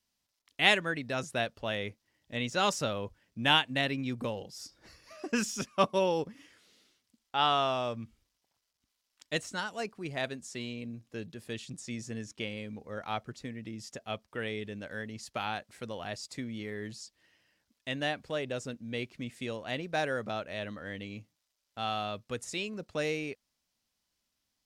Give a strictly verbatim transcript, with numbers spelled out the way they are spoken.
Adam already does that play, and he's also not netting you goals. So, um, it's not like we haven't seen the deficiencies in his game or opportunities to upgrade in the Ernie spot for the last two years. And that play doesn't make me feel any better about Adam Ernie. Uh, but seeing the play